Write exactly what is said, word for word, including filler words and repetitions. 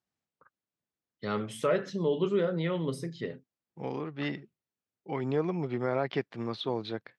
Ya müsaitim, olur ya, niye olmasın ki? Olur, bir oynayalım mı? Bir merak ettim nasıl olacak.